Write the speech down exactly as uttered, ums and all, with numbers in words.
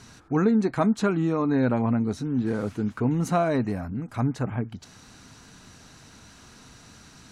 원래 이제 감찰위원회라고 하는 것은 이제 어떤 검사에 대한 감찰을 하기